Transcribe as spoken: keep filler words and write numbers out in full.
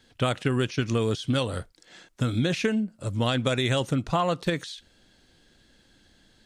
Doctor Richard Lewis Miller. The mission of Mind, Body, Health, and Politics